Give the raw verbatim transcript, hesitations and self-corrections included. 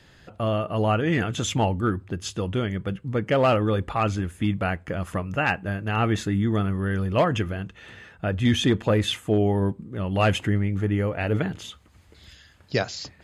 uh, a lot of, you know, it's a small group that's still doing it, but but got a lot of really positive feedback uh, from that. Uh, now, obviously, you run a really large event. Uh, do you see a place for, you know, live streaming video at events? Yes.